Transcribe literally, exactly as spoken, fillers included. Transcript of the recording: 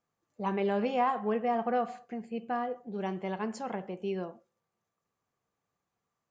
La melodía vuelve al groove principal durante el gancho repetido.